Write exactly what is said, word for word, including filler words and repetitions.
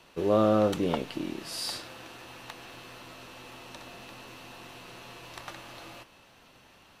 Love the Yankees.